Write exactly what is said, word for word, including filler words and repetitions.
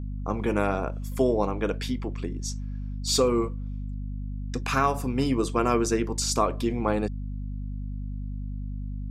I'm gonna fall and I'm gonna people please. So the power for me was when I was able to start giving my inner